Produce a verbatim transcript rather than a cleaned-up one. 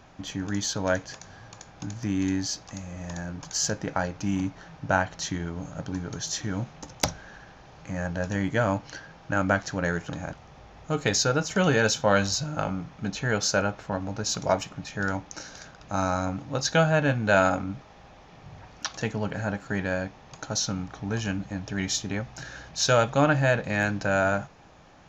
to reselect these and set the I D back to, I believe it was two. And uh, there you go. Now back to what I originally had. Okay, so that's really it as far as um, material setup for a multi-step object material. Um, let's go ahead and um, take a look at how to create a custom collision in three D Studio. So I've gone ahead and uh,